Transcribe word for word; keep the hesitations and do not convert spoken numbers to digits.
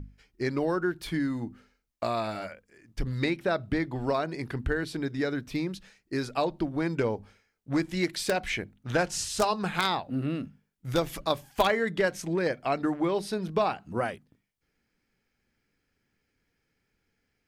in order to uh, to make that big run in comparison to the other teams is out the window, with the exception that somehow mm-hmm. the a fire gets lit under Wilson's butt. Right.